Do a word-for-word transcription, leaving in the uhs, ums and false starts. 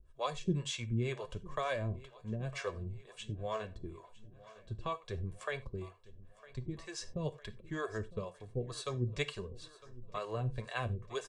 Why shouldn't she be able to cry out naturally if she wanted to, to talk to him frankly, to get his help to cure herself of what was so ridiculous by laughing at it with